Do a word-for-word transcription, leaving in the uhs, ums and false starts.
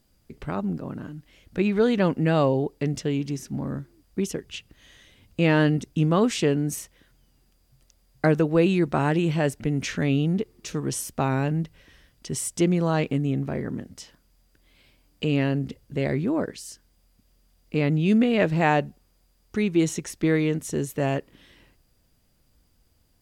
problem going on. But you really don't know until you do some more research. And emotions are the way your body has been trained to respond to stimuli in the environment. And they are yours. And you may have had previous experiences that